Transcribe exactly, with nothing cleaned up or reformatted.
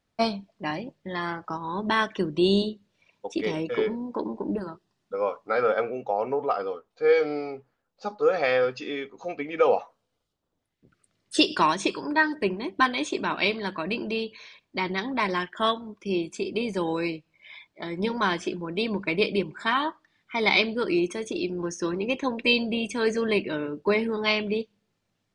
Ê, đấy là có ba kiểu đi, Ok, chị thấy thế cũng cũng cũng được. được rồi. Nãy giờ em cũng có nốt lại rồi. Thế sắp tới hè rồi, chị cũng không tính đi đâu à? Chị có, chị cũng đang tính đấy. Ban nãy chị bảo em là có định đi Đà Nẵng, Đà Lạt không? Thì chị đi rồi. Ờ, nhưng mà chị muốn đi một cái địa điểm khác. Hay là em gợi ý cho chị một số những cái thông tin đi chơi du lịch ở quê hương em đi.